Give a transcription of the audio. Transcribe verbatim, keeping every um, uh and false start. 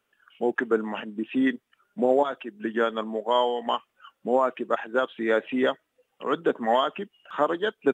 موكب المهندسين، مواكب لجان المقاومة، مواكب أحزاب سياسية، عدة مواكب خرجت